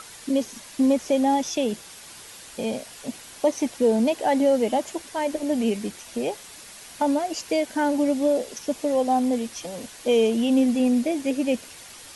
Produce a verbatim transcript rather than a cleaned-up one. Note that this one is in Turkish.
Mes- mesela şey e, basit bir örnek, aloe vera çok faydalı bir bitki. Ama işte kan grubu sıfır olanlar için e, yenildiğinde zehir